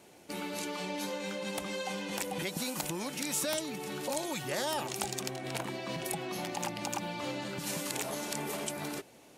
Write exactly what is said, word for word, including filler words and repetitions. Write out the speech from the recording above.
Picking food, you say? Oh, yeah.